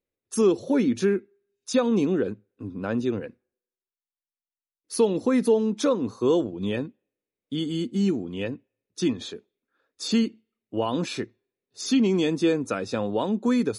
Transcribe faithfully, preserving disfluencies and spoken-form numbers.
字惠之，江宁人，南京人。宋徽宗政和五年一一一五年进士，妻王氏。熙宁年间，宰相王圭的